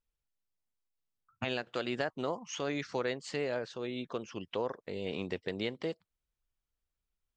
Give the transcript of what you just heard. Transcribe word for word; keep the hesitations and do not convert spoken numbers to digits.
En la actualidad no, soy forense, ah, soy consultor eh, independiente.